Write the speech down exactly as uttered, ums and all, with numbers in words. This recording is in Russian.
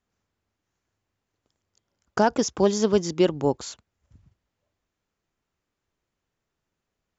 как использовать sberbox